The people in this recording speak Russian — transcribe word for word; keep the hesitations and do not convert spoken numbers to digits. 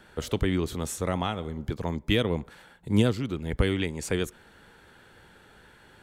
Что появилось у нас с Романовым и Петром Первым? Неожиданное появление советского